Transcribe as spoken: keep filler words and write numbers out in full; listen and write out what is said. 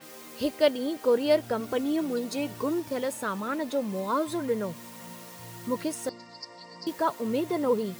हिक ॾींहुं कोरियर कंपनीअ मुंहिंजे गुम थियल सामान जो मुआवज़ो ॾिनो। मूंखे सच्ची का उमेद न हुई।